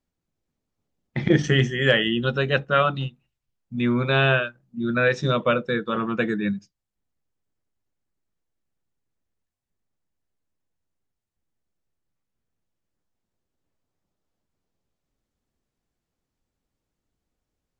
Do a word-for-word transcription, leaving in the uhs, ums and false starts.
Sí, sí, de ahí no te has gastado ni, ni una, ni una décima parte de toda la plata que tienes.